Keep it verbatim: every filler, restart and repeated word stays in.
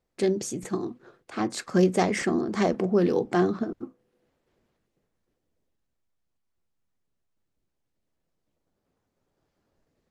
真皮层，它是可以再生的，它也不会留瘢痕。